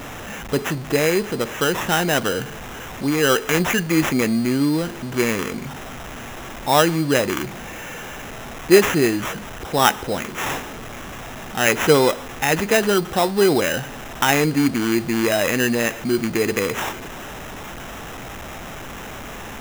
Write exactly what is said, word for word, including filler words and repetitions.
But today, for the first time ever, we are introducing a new game. Are you ready? This is Plot Points. Alright, so as you guys are probably aware, I M D B, the uh, Internet Movie Database,